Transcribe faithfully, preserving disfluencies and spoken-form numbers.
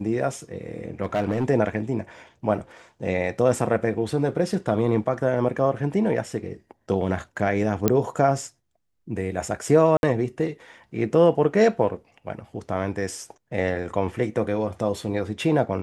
vendidas eh, localmente en Argentina. Bueno, eh, toda esa repercusión de precios también impacta en el mercado argentino y hace que tuvo unas caídas bruscas de las acciones, ¿viste? ¿Y todo por qué? Por, bueno, justamente es el conflicto que hubo en Estados Unidos y China con